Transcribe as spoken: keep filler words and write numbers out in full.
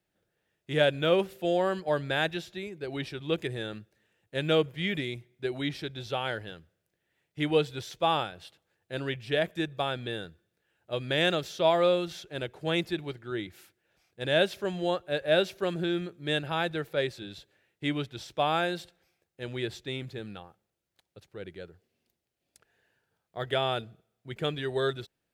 He had no form or majesty that we should look at him, and no beauty that we should desire him. He was despised and rejected by men, a man of sorrows and acquainted with grief. And as from one, as from whom men hide their faces, he was despised, and we esteemed him not." Let's pray together. Our God, we come to your word this